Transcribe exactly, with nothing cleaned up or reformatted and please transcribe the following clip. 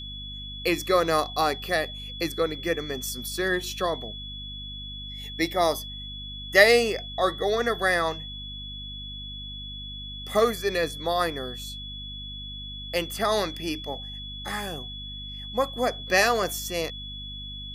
is gonna uh, is gonna get them in some serious trouble, because they are going around posing as minors and telling people, "Oh, look what Bella sent